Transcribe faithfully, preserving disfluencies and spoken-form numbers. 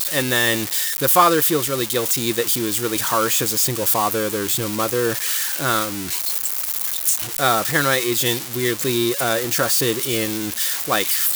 And then the father feels really guilty that he was really harsh as a single father. There's no mother. Um, uh, paranoia agent weirdly uh, interested in like